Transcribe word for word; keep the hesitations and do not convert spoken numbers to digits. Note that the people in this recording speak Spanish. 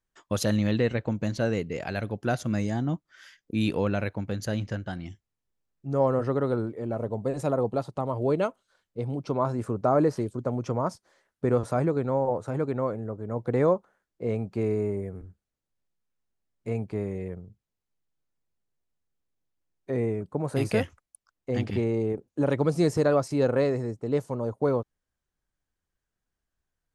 O sea, el nivel de recompensa de, de a largo plazo, mediano y o la recompensa instantánea. No, no, yo creo que el- el- la recompensa a largo plazo está más buena, es mucho más disfrutable, se disfruta mucho más, pero ¿sabes lo que no, sabes lo que no, en lo que no creo? En que, en que, eh, ¿cómo se ¿En dice? qué? ¿En En qué? que la recompensa tiene que ser algo así de redes, de teléfono, de juegos.